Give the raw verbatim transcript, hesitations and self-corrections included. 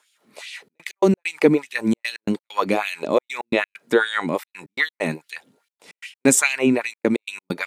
Nagkaroon na rin kami ni Daniel ng tawagan o yung uh, term of endearment. Nasanay na rin kami mag